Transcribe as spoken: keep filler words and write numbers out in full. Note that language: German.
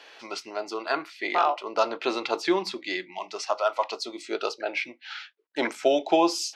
müssen, wenn so ein Amp fehlt wow. und dann eine Präsentation zu geben. Und das hat einfach dazu geführt, dass Menschen im Fokus